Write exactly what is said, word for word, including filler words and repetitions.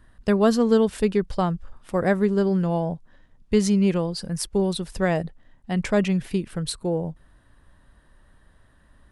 There was a little figure plump for every little knoll, busy needles and spools of thread, and trudging feet from school.